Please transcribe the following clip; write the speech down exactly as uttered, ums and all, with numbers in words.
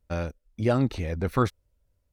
a young kid, the first